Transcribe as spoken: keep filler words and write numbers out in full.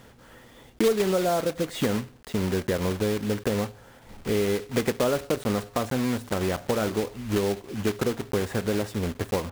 Y volviendo a la reflexión, sin desviarnos de, del tema, eh, de que todas las personas pasan en nuestra vida por algo, yo, yo creo que puede ser de la siguiente forma.